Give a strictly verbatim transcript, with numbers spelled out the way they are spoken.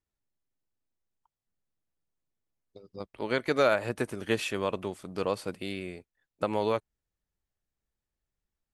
بالظبط. وغير كده حتة الغش برضو في الدراسة دي، ده موضوع.